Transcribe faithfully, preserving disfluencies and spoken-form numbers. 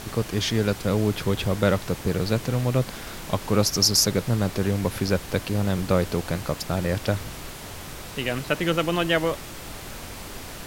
és illetve úgy, hogyha beraktad például az Ethereumodat, akkor azt az összeget nem Ethereumba fizette ki, hanem D A I token kapnál érte. Igen, tehát igazából nagyjából